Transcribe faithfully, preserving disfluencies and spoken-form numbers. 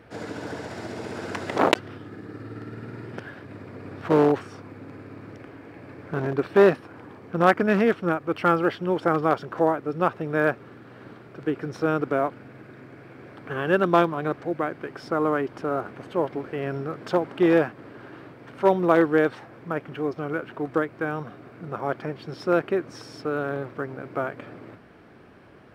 fourth, and into fifth. And I can hear from that the transmission all sounds nice and quiet. There's nothing there to be concerned about. And in a moment I'm going to pull back the accelerator, the throttle in top gear from low rev, making sure there's no electrical breakdown in the high tension circuits. So bring that back